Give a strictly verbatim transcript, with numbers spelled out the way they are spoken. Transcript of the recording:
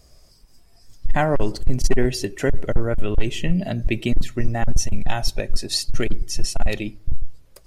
Harold considers the trip a revelation and begins renouncing aspects of straight society.